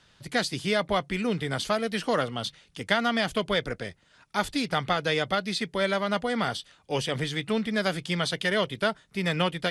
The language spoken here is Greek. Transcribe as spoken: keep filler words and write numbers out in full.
Στοιχεία που απειλούν την ασφάλεια της χώρας μας και κάναμε αυτό που έπρεπε. Αυτή ήταν πάντα η απάντηση που έλαβαν από εμάς όσοι αμφισβητούν την εδαφική μας ακεραιότητα, την ενότητα